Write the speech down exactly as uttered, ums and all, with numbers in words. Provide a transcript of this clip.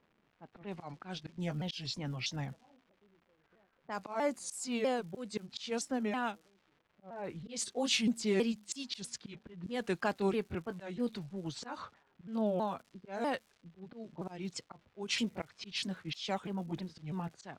которые вам каждодневной жизни нужны. Давайте будем честными. Есть очень теоретические предметы, которые преподают в вузах, но я буду говорить об очень практичных вещах, и мы будем заниматься